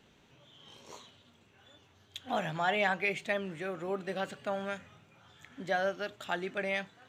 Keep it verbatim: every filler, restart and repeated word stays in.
और हमारे यहाँ के इस टाइम जो रोड दिखा सकता हूँ मैं, ज़्यादातर खाली पड़े हैं।